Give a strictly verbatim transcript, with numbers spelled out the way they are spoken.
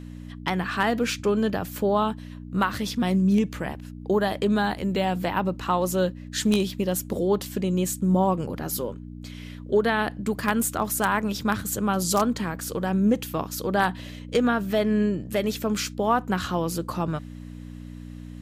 Eine halbe Stunde davor mache ich mein Meal Prep oder immer in der Werbepause schmiere ich mir das Brot für den nächsten Morgen oder so. Oder du kannst auch sagen, ich mache es immer sonntags oder mittwochs oder immer, wenn, wenn ich vom Sport nach Hause komme.